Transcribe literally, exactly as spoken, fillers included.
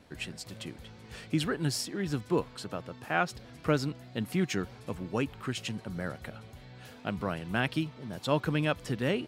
Research Institute. He's written a series of books about the past, present, and future of white Christian America. I'm Brian Mackey, and that's all coming up today